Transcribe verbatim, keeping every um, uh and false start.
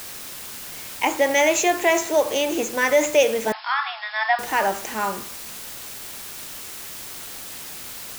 As the militia press swooped in, his mother stayed with an aunt in another part of town.